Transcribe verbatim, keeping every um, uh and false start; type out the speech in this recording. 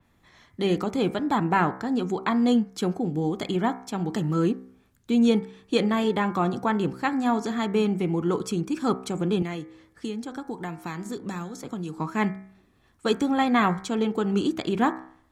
để có thể vẫn đảm bảo các nhiệm vụ an ninh chống khủng bố tại Iraq trong bối cảnh mới. Tuy nhiên, hiện nay đang có những quan điểm khác nhau giữa hai bên về một lộ trình thích hợp cho vấn đề này, khiến cho các cuộc đàm phán dự báo sẽ còn nhiều khó khăn. Vậy tương lai nào cho Liên quân Mỹ tại Iraq?